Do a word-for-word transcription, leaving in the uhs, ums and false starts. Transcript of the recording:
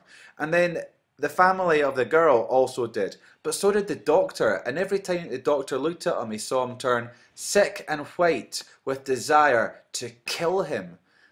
And then the family of the girl also did, but so did the doctor, and every time the doctor looked at him, he saw him turn sick and white with desire to kill him.